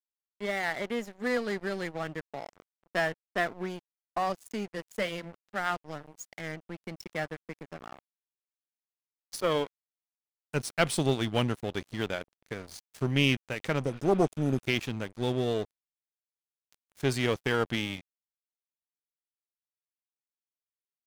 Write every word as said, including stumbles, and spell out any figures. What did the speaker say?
Yeah, it is really, really wonderful that that we all see the same problems and we can together figure them out. So that's absolutely wonderful to hear that, because for me, that kind of the global communication, that global physiotherapy